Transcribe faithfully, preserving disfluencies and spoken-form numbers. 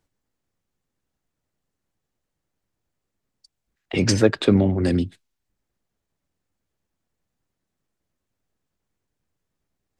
Exactement, mon ami.